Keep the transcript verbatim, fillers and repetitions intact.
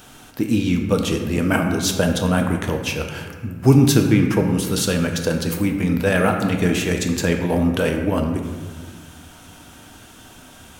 the E U budget, the amount that's spent on agriculture, wouldn't have been problems to the same extent if we'd been there at the negotiating table on day one.